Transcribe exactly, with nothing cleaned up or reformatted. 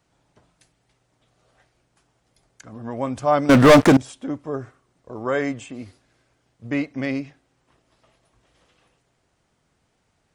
I remember one time in a drunken stupor or rage, he beat me.